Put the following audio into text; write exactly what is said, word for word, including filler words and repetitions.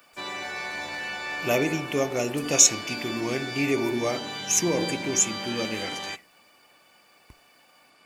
Labirintoan galduta sentitu nuen nire burua zu aurkitu zintudanen arte.